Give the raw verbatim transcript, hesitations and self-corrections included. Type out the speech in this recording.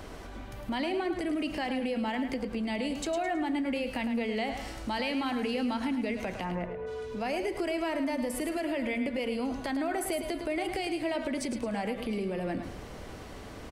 மலையமான் திருமுடிக்காரியுடைய மரணத்துக்கு பின்னாடி சோழ மன்னனுடைய கண்கள்ல மலையமானுடைய மகன்கள் பட்டாங்க. வயது குறைவா இருந்த அந்த சிறுவர்கள் ரெண்டு பேரையும் தன்னோட சேர்த்து பிணை கைதிகளா பிடிச்சிட்டு போனாரு கிள்ளிவளவன்.